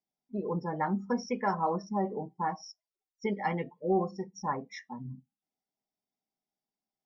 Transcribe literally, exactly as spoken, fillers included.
die unser langfristiger Haushalt umfasst, sind eine große Zeitspanne.